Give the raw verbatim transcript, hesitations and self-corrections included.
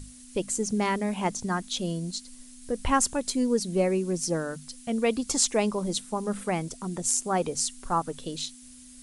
Fix's manner had not changed, but Passepartout was very reserved and ready to strangle his former friend on the slightest provocation.